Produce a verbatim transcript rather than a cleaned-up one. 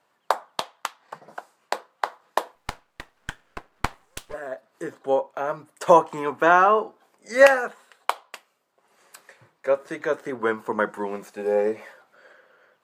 That is what I'm talking about. Yes! Gutsy, gutsy win for my Bruins today.